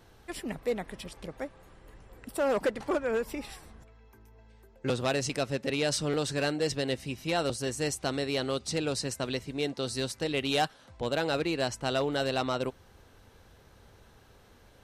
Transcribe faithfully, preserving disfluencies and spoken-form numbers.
Es una pena que se estropee. Es todo lo que te puedo decir. Los bares y cafeterías son los grandes beneficiados. Desde esta medianoche los establecimientos de hostelería podrán abrir hasta la una de la madrugada.